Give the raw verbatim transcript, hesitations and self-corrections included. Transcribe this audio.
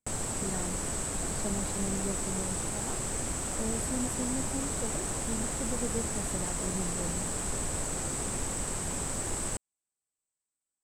filan çamaşırın yapımı falan. Ee, sonra seninle konuşalım. Birlikte bir hedef mesela belirleyelim.